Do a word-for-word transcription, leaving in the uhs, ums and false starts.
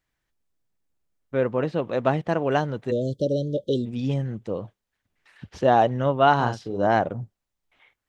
Pero por eso eh, vas a estar volando, te vas a estar dando el viento. O sea, no vas a Ah, sudar.